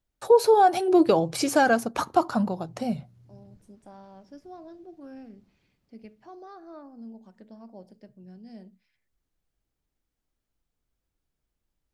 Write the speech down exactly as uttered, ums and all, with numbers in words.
소소한 행복이 없이 살아서 팍팍한 것 같아. 어, 진짜 소소한 행복을 되게 폄하하는 것 같기도 하고 어쨌든 보면은